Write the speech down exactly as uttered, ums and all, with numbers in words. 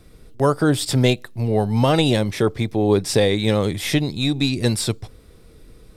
workers to make more money, I'm sure people would say, you know, shouldn't you be in support